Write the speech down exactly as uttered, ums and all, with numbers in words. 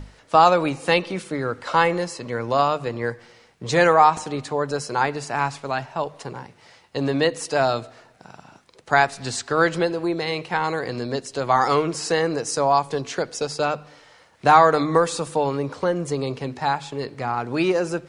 Father, we thank you for your kindness and your love and your generosity towards us, and I just ask for thy help tonight. In the midst of uh, perhaps discouragement that we may encounter, in the midst of our own sin that so often trips us up, thou art a merciful and cleansing and compassionate God. We as a